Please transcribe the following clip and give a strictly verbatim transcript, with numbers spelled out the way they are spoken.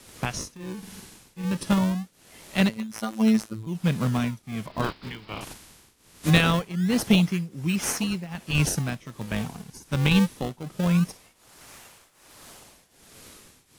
festive in the tone, and in some ways the movement reminds me of Art Nouveau. Now, in this painting, we see that asymmetrical balance. The main focal point